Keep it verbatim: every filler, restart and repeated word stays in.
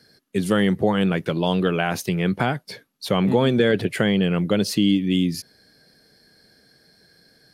is very important, like the longer lasting impact. So I'm mm-hmm. going there to train, and I'm going to see these